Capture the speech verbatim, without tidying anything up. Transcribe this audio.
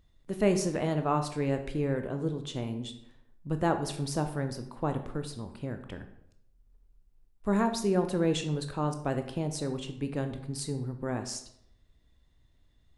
The face of Anne of Austria appeared a little changed, but that was from sufferings of quite a personal character. Perhaps the alteration was caused by the cancer which had begun to consume her breast.